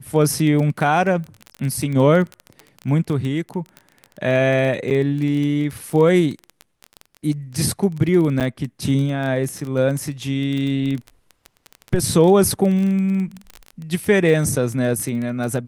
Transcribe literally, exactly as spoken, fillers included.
fosse um cara, um senhor muito rico, é, ele foi e descobriu, né, que tinha esse lance de pessoas com diferenças, né, assim, né, nas